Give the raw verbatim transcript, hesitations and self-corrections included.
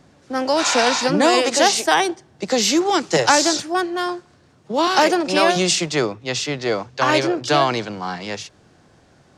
Don't go to church. Don't no, worry. Because just you, sign. Because you want this. I don't want now. Why? I don't care. No, yes, you do. Yes, you do. Don't I even don't, don't even lie. Yes.